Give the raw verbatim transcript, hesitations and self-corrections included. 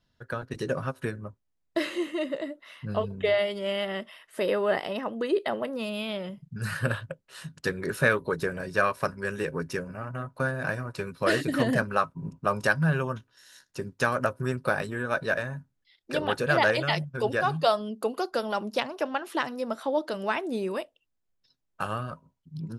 có cái chế độ hấp riêng luôn. Ok Ừ. nha. Phèo là An không biết đâu á nha. Trường nghĩ fail của trường là do phần nguyên liệu của trường nó nó quá ấy, mà trường hồi đấy trường không thèm lọc lòng trắng hay luôn, trường cho đập nguyên quả như vậy vậy á. Kiểu Nhưng mà một chỗ ý nào là đấy ý nó là hướng cũng có dẫn. cần cũng có cần lòng trắng trong bánh flan nhưng mà không có cần quá nhiều ấy. Ờ,